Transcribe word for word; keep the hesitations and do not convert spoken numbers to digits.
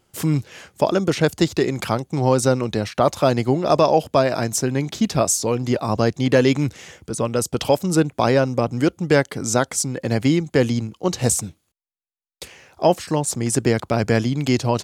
Vor allem Beschäftigte in Krankenhäusern und der Stadtreinigung, aber auch bei einzelnen Kitas sollen die Arbeit niederlegen. Besonders betroffen sind Bayern, Baden-Württemberg, Sachsen, N R W, Berlin und Hessen. Auf Schloss Meseberg bei Berlin geht heute